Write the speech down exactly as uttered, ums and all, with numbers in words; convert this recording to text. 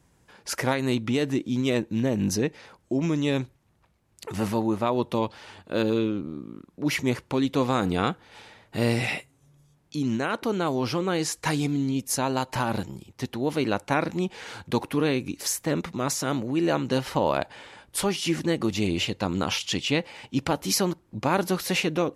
skrajnej biedy i nie, nędzy, u mnie wywoływało to e, uśmiech politowania e, i na to nałożona jest tajemnica latarni, tytułowej latarni, do której wstęp ma sam William Dafoe. Coś dziwnego dzieje się tam na szczycie i Pattison bardzo chce się do,